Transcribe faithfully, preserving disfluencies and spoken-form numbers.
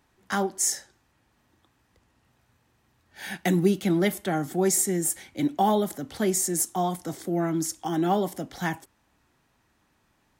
out. And we can lift our voices in all of the places, all of the forums, on all of the platforms